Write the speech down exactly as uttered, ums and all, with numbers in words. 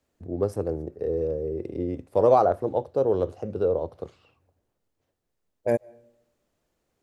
ومثلا آه، يتفرجوا على افلام اكتر ولا بتحب تقرا اكتر؟